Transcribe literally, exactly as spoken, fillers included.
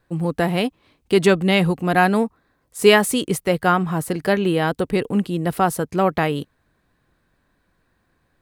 معلوم ہوتا ہے کہ جب نئے حکمرانوں سیاسی استحکام حاصل کر لیا تو پھر ان کی نفاست لوٹ آئی۔